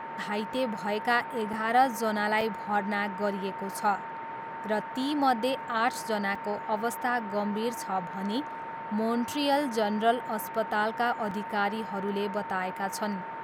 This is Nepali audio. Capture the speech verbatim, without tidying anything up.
घाइते भएका एघारजनालाई भर्ना गरिएको छ र तीमध्ये आठजनाको अवस्था गम्भीर छ भनी मोन्ट्रियल जनरल अस्पतालका अधिकारीहरूले बताएका छन्।